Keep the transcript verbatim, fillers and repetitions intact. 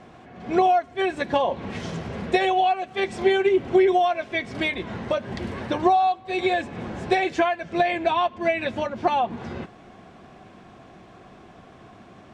nor physical. They want to fix immunity, we want to fix immunity. But the wrong thing is, they trying to blame the operators for the problem.